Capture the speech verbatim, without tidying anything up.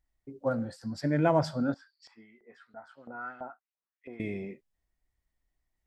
Cuando estemos en el Amazonas, sí, es una zona, eh,